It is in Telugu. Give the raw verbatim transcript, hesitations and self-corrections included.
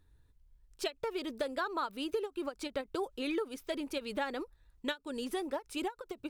చట్టవిరుద్ధంగా మా వీధిలోకి వచ్చేటట్టు ఇళ్ళు విస్తరించే విధానం నాకు నిజంగా చిరాకు తెప్పిస్తుంది.